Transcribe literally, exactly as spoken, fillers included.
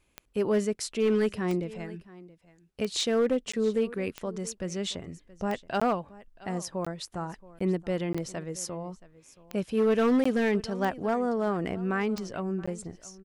It was extremely kind of him. It showed a truly grateful disposition. But oh, as Horace thought, in the bitterness of his soul, if he would only learn to let well alone and mind his own business.